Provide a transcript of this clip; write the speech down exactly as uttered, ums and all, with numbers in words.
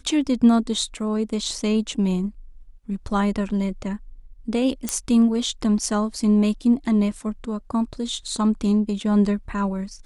"Nature did not destroy the sage men," replied Arletta. "They extinguished themselves in making an effort to accomplish something beyond their powers.